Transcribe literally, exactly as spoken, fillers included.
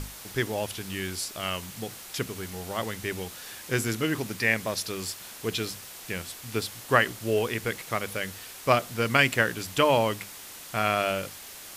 people often use, um, more, typically more right-wing people, is there's a movie called The Dam Busters, which is, you know, this great war epic kind of thing. But the main character's dog uh,